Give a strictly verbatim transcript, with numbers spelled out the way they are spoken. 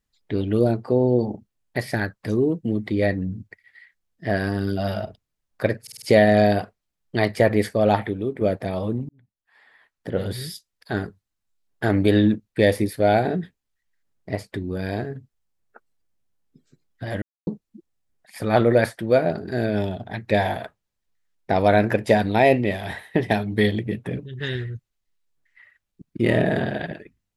Dulu aku S satu, kemudian eh, kerja ngajar di sekolah dulu dua tahun, terus Mhm. eh, ambil beasiswa S dua, baru setelah lulus S dua eh, ada tawaran kerjaan lain ya, diambil gitu. Mhm. Ya